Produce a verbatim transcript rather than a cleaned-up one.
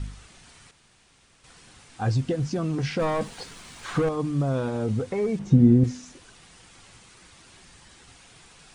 As you can see on the shot from uh, the eighties,